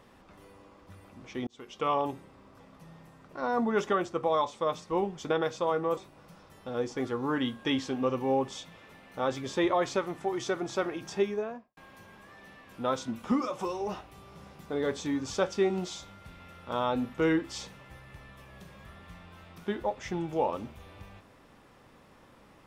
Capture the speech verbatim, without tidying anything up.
Machine switched on. And we'll just go into the BIOS first of all. It's an M S I mod. Uh, these things are really decent motherboards. Uh, as you can see, i seven forty-seven seventy T there. Nice and powerful. I'm going to go to the settings and boot. Boot option one.